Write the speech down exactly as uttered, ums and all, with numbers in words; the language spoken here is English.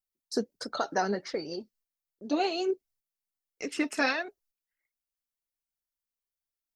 to, to cut down a tree. Dwayne, it's your turn.